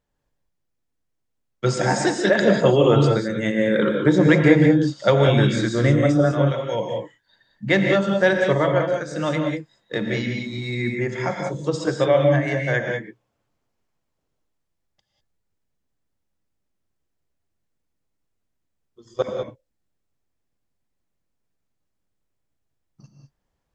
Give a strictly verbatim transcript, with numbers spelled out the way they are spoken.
بس حسيت في الاخر طولوا يا استاذ، يعني بريزون بريك جامد اول السيزونين مثلا، اول الحوار جيت بقى في الثالث في الرابع تحس ان هو ايه، بي- بيفحطوا في القصه يطلعوا منها اي حاجه. بالظبط.